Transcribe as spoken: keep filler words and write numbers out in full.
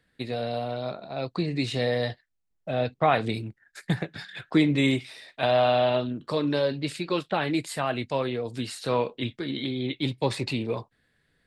Il, eh, qui si dice eh, thriving, quindi ehm, con difficoltà iniziali poi ho visto il, il- il positivo.